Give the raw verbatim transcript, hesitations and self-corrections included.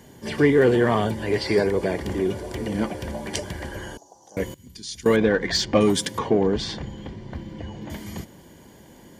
Three earlier on, I guess you gotta go back and do. Yeah. Destroy their exposed cores.